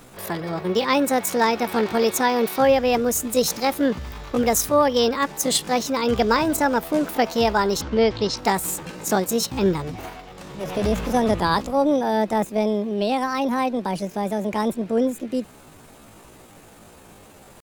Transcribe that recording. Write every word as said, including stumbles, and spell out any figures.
verloren. Die Einsatzleiter von Polizei und Feuerwehr mussten sich treffen, um das Vorgehen abzusprechen. Ein gemeinsamer Funkverkehr war nicht möglich. Das soll sich ändern. Es geht insbesondere darum, dass wenn mehrere Einheiten, beispielsweise aus dem ganzen Bundesgebiet,